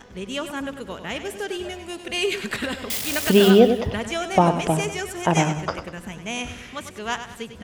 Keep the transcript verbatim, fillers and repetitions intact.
レディオさんろくごライブストリーミングプレイヤーからお聞きの方はラジオネームメッセージを添えて送ってくださいね。もしくはツイッター